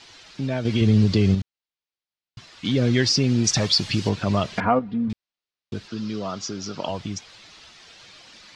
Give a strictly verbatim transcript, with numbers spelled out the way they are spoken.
navigating the dating, you know, you're seeing these types of people come up. How do you, with the nuances of all these